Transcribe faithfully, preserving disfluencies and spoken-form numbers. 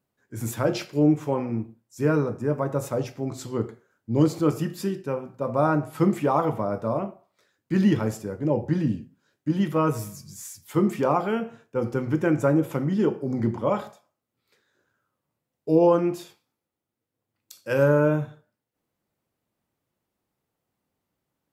Ist ein Zeitsprung von sehr, sehr weiter Zeitsprung zurück. neunzehnhundertsiebzig, da, da waren fünf Jahre war er da. Billy heißt er, genau, Billy. Billy war fünf Jahre, da, dann wird dann seine Familie umgebracht. Und äh,